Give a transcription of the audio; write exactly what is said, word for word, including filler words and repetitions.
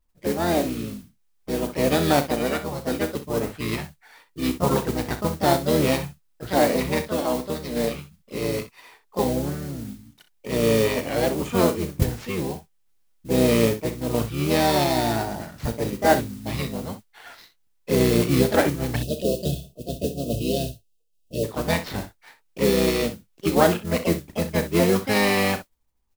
tema del, de lo que era la carrera como tal de topografía, y por lo que me estás contando, ya, o sea, es esto a otro nivel, eh, con un eh, a ver, uso intensivo de tecnología satelital, me imagino, ¿no? Eh, y otra, me imagino que otra, otra tecnología eh, conexa. Eh, igual me, en- entendía yo que